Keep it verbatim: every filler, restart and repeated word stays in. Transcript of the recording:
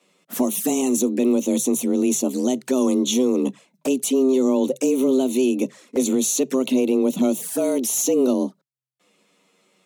For fans who've been with her since the release of Let Go in June, eighteen-year-old Avril Lavigne is reciprocating with her third single,